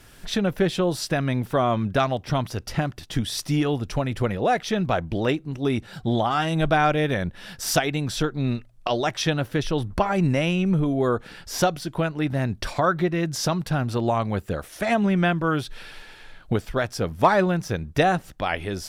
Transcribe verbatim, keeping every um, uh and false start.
Election officials stemming from Donald Trump's attempt to steal the twenty twenty election by blatantly lying about it and citing certain election officials by name who were subsequently then targeted, sometimes along with their family members, with threats of violence and death by his